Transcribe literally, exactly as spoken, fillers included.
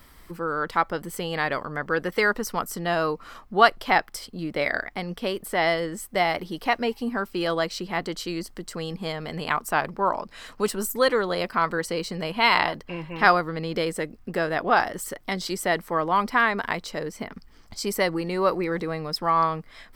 over top of the scene, I don't remember. The therapist wants to know what kept you there. And Kate says that he kept making her feel like she had to choose between him and the outside world, which was literally a conversation they had mm-hmm. however many days ago that was. And she said, for a long time, I chose him. She said, we knew what we were doing was wrong.